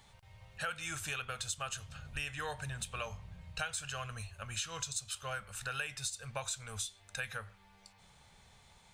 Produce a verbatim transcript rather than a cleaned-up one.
How do you feel about this matchup? Leave your opinions below. Thanks for joining me, and be sure to subscribe for the latest in boxing news. Take care.